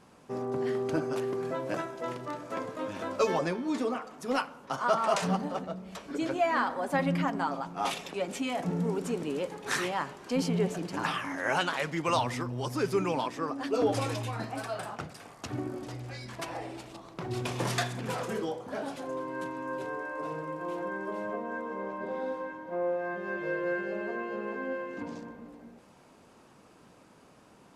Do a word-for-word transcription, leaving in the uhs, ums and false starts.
我那屋就那儿，就那儿。啊，今天啊，我算是看到了啊，远亲不如近邻，您啊，真是热心肠。哪儿啊？那也比不了老师，我最尊重老师了。来，我帮你，我帮你。一点最多。